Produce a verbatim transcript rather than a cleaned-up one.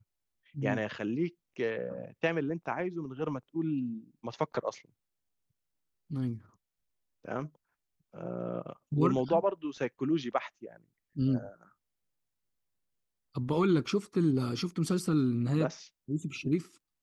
يعني يخليك تعمل اللي انت عايزه من غير ما تقول ما تفكر اصلا. ايوه تمام. آه والموضوع برضو سيكولوجي بحت يعني. آه طب بقول لك، شفت ال... شفت مسلسل النهايه بس يوسف الشريف؟